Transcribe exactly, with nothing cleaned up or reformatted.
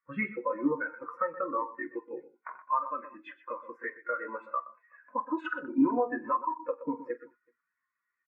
欲しい人が世の中にたくさんいたんだなっていうことを改めて実感させられました。まあ、確かに今までなかったコンセプト